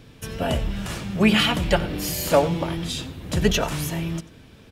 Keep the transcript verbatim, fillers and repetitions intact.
But we have done so much to the job site.